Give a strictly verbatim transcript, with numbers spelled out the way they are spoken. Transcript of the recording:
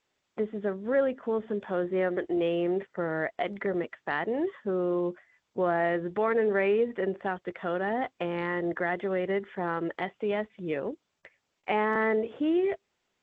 this is a really cool symposium named for Edgar McFadden, who was born and raised in South Dakota and graduated from S D S U. And he